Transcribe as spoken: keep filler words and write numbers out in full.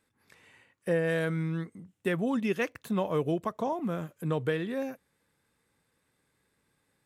Um, det er wohl direkt nach Europa komen, nach België.